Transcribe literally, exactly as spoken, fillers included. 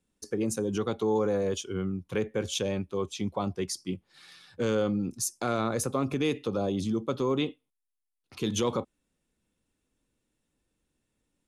esperienza del giocatore, tre per cento, cinquanta X P. Um, uh, è stato anche detto dagli sviluppatori che il gioco